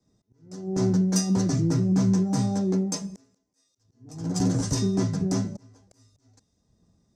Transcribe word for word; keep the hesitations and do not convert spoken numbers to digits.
Namaste.